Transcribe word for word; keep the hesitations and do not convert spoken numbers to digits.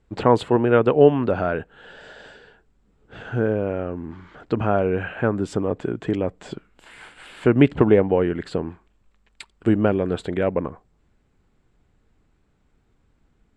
transformerade om det här eh, de här händelserna till, till att, för mitt problem var ju liksom, det var ju Mellanöstern-grabbarna.